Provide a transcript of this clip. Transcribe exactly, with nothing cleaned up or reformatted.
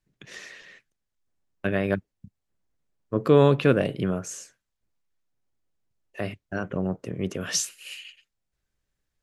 お互いが。僕も兄弟います。大変だなと思って見てました。